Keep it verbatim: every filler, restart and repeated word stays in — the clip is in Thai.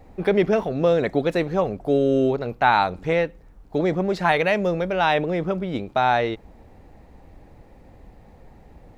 ก็มีเพื่อนของมึงเนี่ยกูก็จะมีเพื่อนของกูต่างๆเพศกูมีเพื่อนผู้ชายก็ได้มึงไม่เป็นไรมึงก็มีเพื่อนผู้หญิงไป